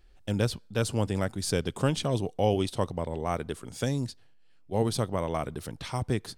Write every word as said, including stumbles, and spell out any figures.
And that's that's one thing, like we said, the Crenshaws will always talk about a lot of different things. We'll always talk about a lot of different topics.